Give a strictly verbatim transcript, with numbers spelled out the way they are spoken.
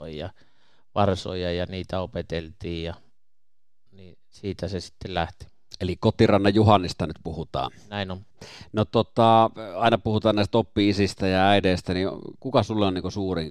ja varsoja ja niitä opeteltiin ja niin siitä se sitten lähti. Eli Kotirannan Juhannista nyt puhutaan. Näin on. No tota, aina puhutaan näistä oppi-isistä ja äideistä, niin kuka sulle on niin kuin suurin